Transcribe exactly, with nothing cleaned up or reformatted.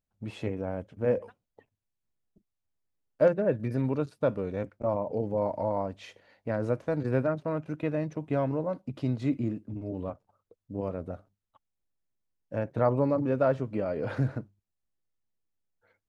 bir şeyler ve evet evet bizim burası da böyle hep dağ, ova, ağaç. Yani zaten Rize'den sonra Türkiye'de en çok yağmur olan ikinci il Muğla bu arada. Evet, Trabzon'dan bile daha çok yağıyor.